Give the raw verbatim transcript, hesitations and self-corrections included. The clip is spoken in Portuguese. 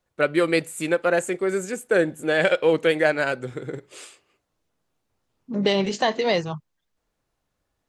Para biomedicina parecem coisas distantes, né? Ou tô enganado? Bem distante mesmo.